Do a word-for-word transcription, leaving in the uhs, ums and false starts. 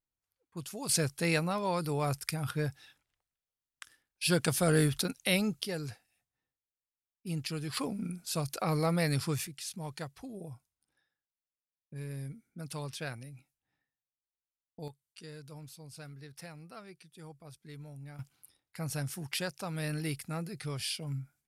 på två sätt. Det ena var då att kanske försöka föra ut en enkel introduktion så att alla människor fick smaka på eh, mental träning. Och eh, de som sen blev tända, vilket jag hoppas blir många, kan sen fortsätta med en liknande kurs som